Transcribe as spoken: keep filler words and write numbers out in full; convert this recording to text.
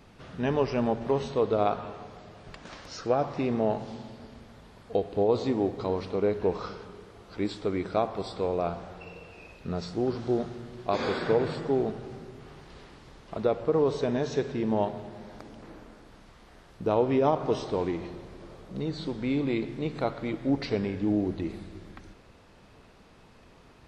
Ne možemo prosto da shvatimo o pozivu, kao što rekoh, Hristovih apostola na službu apostolsku, a da prvo se ne sjetimo da ovi apostoli nisu bili nikakvi učeni ljudi.